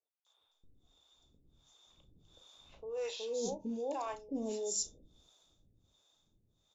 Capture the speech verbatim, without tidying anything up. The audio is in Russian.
Флешмоб танец.